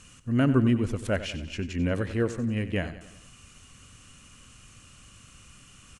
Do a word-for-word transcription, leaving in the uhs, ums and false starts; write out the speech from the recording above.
Remember me with affection should you never hear from me again.